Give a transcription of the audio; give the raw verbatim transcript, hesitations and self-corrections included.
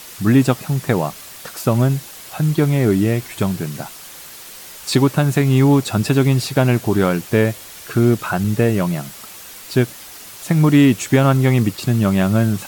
물리적 형태와 특성은 환경에 의해 규정된다. 지구 탄생 이후 전체적인 시간을 고려할 때 그 반대 영향, 즉 생물이 주변 환경에 미치는 영향은